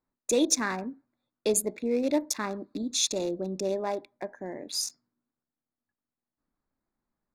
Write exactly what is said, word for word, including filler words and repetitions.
Daytime is the period of time each day when daylight occurs.